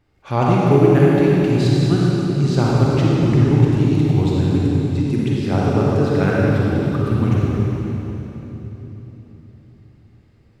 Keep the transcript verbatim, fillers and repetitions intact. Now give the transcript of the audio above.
حالٕے Covid nineteen cases منٛز اضافن چھ وُنہِ لوٗکھ تیٖتۍ کھوژنٲومٕتۍ زِ تم چھ زیادٕ وقتس گرن منٛز روزنہٕ خٲطرٕ مجبور۔